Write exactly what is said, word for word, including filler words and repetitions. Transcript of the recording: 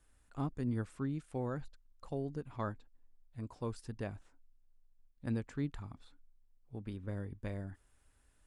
Up in your free forest, cold at heart and close to death, and the treetops will be very bare.